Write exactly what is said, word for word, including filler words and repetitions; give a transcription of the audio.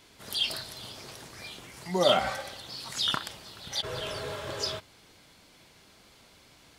Bah.